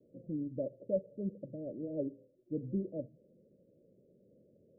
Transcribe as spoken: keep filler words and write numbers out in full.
that questions about life would be of